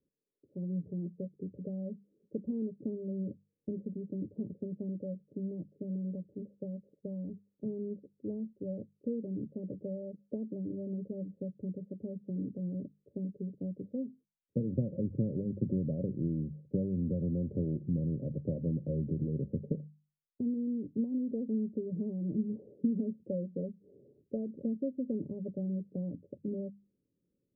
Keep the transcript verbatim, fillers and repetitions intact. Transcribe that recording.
seventeen fifty today. Japan is currently introducing tax incentives to match women getting served as well. And last year, Sweden set a goal of doubling women's labour force participation by twenty thirty-three. And that a smart way to go about it is throwing governmental money at the problem a good way to fix it? I mean, money doesn't do harm in most cases, but this is an evidence that more